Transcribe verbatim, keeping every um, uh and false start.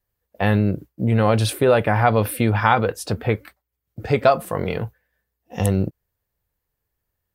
And, you know, I just feel like I have a few habits to pick, pick up from you. And